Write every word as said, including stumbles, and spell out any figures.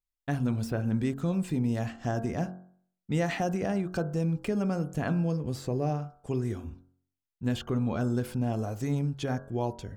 أهلا وسهلا بكم في مياه هادئة. مياه هادئة يقدم كلمة التأمل والصلاة كل يوم. نشكر مؤلفنا العظيم جاك والتر